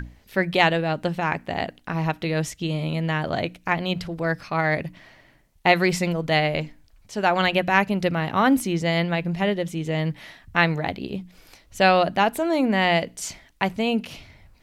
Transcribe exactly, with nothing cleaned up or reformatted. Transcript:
forget about the fact that I have to go skiing and that like I need to work hard every single day so that when I get back into my on season, my competitive season, I'm ready. So that's something that I think